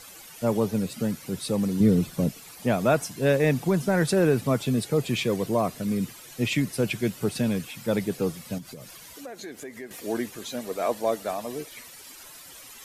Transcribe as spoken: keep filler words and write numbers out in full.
that wasn't a strength for so many years. But, yeah, that's uh, – and Quinn Snyder said as much in his coach's show with Locke. I mean, they shoot such a good percentage. You've got to get those attempts up. Imagine if they get forty percent without Bogdanovich.